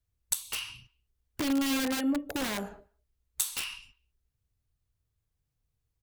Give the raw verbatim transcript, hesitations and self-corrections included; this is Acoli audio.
Pi ngolo remo kwar.